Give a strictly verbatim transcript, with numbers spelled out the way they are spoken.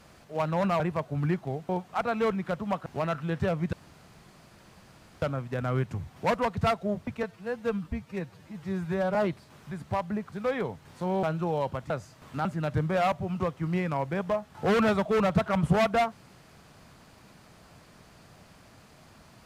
wanaona taarifa kumliko. Hata leo nikatuma wanatuletea vita na vijana wetu. Watu wakitaka kupicket, let them picket. It is their right. It is public. Ndio hiyo. So anzo wapatia. Nansi natembea hapo, mtu akiumia inawabeba. Wewe unaweza kuwa unataka mswada